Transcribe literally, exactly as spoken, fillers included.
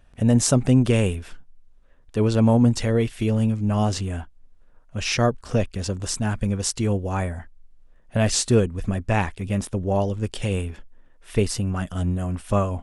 And then something gave. There was a momentary feeling of nausea, a sharp click as of the snapping of a steel wire, and I stood with my back against the wall of the cave, facing my unknown foe.